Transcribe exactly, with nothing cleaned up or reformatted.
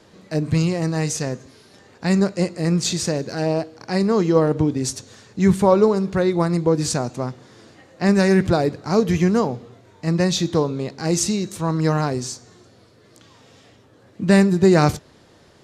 And me, and I said, I know, and she said, I, I know you are a Buddhist. You follow and pray Guanyin Bodhisattva. And I replied, how do you know? And then she told me, I see it from your eyes. Then the day after,